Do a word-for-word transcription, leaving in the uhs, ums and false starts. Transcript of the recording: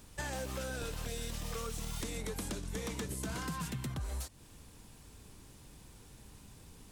Этот бит просит двигаться, двигаться.